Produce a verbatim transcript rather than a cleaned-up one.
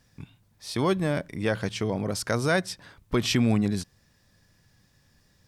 Сегодня я хочу вам рассказать, почему нельзя